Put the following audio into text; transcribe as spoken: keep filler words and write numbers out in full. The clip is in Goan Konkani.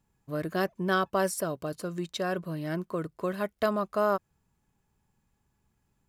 वर्गांत नापास जावपाचो विचार भंयान कडकड हाडटा म्हाका.